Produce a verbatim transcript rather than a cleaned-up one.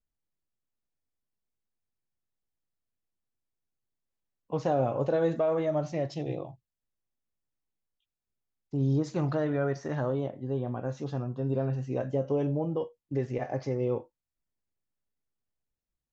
O sea, otra vez va a llamarse H B O. Sí, es que nunca debió haberse dejado de, de llamar así, o sea, no entendí la necesidad. Ya todo el mundo decía H B O.